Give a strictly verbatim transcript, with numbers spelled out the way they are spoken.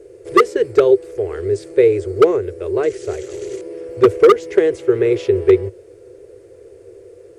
This adult form is phase one of the life cycle. The first transformation begins